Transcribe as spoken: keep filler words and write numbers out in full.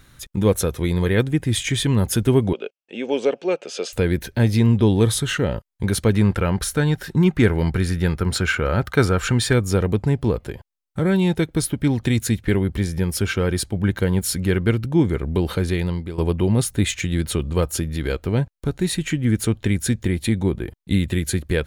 двадцатого января две тысячи семнадцатого года. Его зарплата составит один доллар США. Господин Трамп станет не первым президентом США, отказавшимся от заработной платы. Ранее так поступил тридцать первый президент США, республиканец Герберт Гувер, был хозяином Белого дома с тысяча девятьсот двадцать девятого по тысяча девятьсот тридцать третий годы, и тридцать пятый